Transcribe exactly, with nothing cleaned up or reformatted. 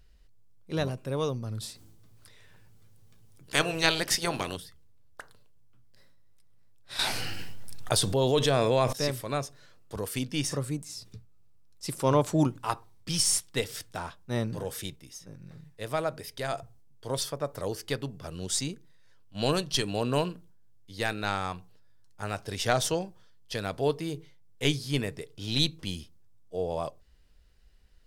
Ήλα, λατρεύω τον Πανούση. Πες μου μια λέξη για τον Πανούση. Ας σου πω εγώ και να δω αν συμφωνάς. Προφήτης. Προφήτης. Συμφωνώ φουλ. Απίστευτα ναι, ναι. προφήτης. Ναι, ναι. Έβαλα παιδιά πρόσφατα τραούθια του Πανούση μόνο και μόνο για να ανατριχιάσω και να πω ότι έγινε λείπει ο